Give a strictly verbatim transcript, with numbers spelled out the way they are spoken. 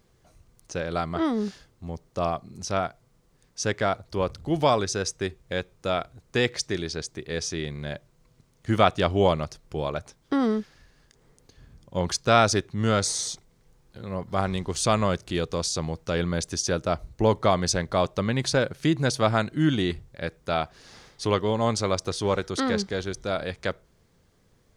se elämä, mm. mutta sä sekä tuot kuvallisesti että tekstillisesti esiin ne hyvät ja huonot puolet. Mm. Onko tää sit myös, no vähän niin kuin sanoitkin jo tossa, mutta ilmeisesti sieltä bloggaamisen kautta, menikö se fitness vähän yli, että sulla kun on sellaista suorituskeskeisyyttä, mm. ehkä